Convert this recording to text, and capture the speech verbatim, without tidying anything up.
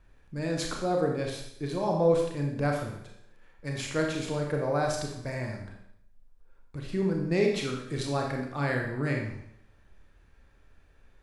Man's cleverness is almost indefinite and stretches like an elastic band, but human nature is like an iron ring.